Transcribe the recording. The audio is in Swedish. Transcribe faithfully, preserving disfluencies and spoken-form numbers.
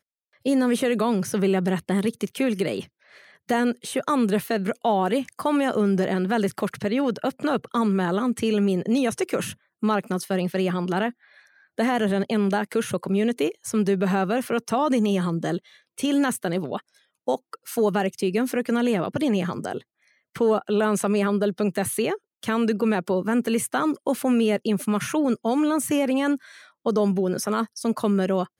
Innan vi kör igång så vill jag berätta en riktigt kul grej. Den tjugoandra februari kommer jag under en väldigt kort period öppna upp anmälan till min nyaste kurs, marknadsföring för e-handlare. Det här är den enda kurs och community som du behöver för att ta din e-handel till nästa nivå och få verktygen för att kunna leva på din e-handel. På lönsam e handel punkt se kan du gå med på väntelistan och få mer information om lanseringen och de bonusarna som kommer att